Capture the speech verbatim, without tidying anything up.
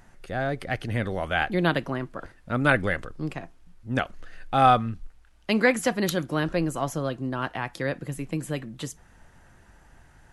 I, I can handle all that. You're not a glamper. I'm not a glamper. Okay. No. Um, and Greg's definition of glamping is also like not accurate because he thinks like just